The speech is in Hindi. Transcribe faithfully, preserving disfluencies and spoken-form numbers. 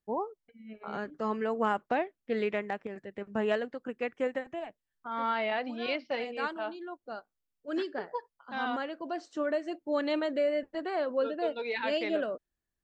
वो अ, हम्म। तो हम लोग वहां पर गिल्ली डंडा खेलते थे, भैया लोग तो क्रिकेट खेलते थे। तो हाँ यार, पूरा ये सही मैदान था। उन्हीं लोग का, उन्हीं का है। हाँ, हमारे को बस छोटे से कोने में दे देते थे, तो बोलते तुम थे लोग यहाँ यही खेलो। खेलो।